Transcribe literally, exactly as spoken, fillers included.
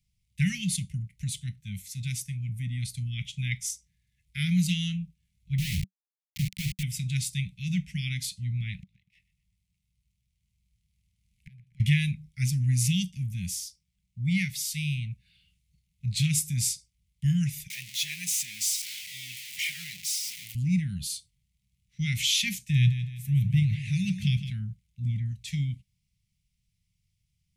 They're also pre- prescriptive, suggesting what videos to watch next. Amazon, again, prescriptive, suggesting other products you might like. Again, as a result of this, we have seen just this birth and genesis of parents, of leaders, who have shifted from being a helicopter leader to